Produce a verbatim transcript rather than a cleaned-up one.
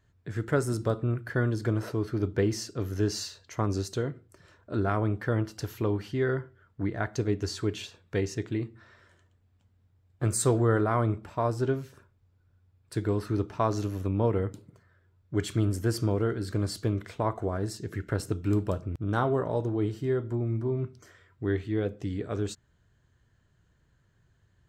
If we press this button, current is going to flow through the base of this transistor, allowing current to flow here. We activate the switch basically. And so we're allowing positive to go through the positive of the motor, which means this motor is going to spin clockwise if we press the blue button. Now we're all the way here, boom, boom. We're here at the other side.